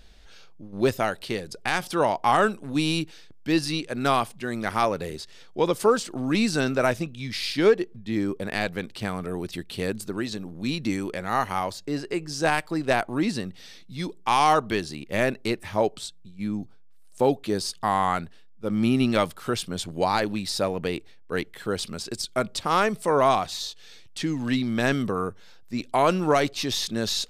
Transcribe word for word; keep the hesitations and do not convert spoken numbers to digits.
with our kids. After all, aren't we busy enough during the holidays? Well, the first reason that I think you should do an Advent calendar with your kids, the reason we do in our house, is exactly that reason. You are busy, and it helps you focus on the meaning of Christmas, why we celebrate Christmas. It's a time for us to remember the unrighteousness